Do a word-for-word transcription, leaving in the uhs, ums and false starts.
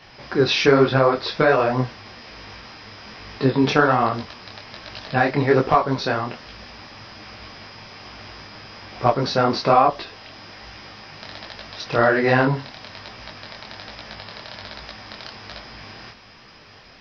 This shows how it's failing. Didn't turn on. Now you can hear the popping sound. Popping sound stopped. Start again.